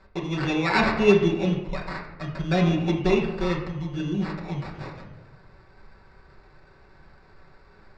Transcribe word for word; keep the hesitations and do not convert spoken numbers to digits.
It was the last day of the inquest, and to many it both served to be the least interesting.